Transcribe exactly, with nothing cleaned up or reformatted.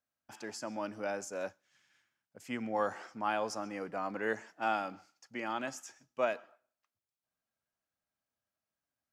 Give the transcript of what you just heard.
After someone who has a, a few more miles on the odometer, um, to be honest, but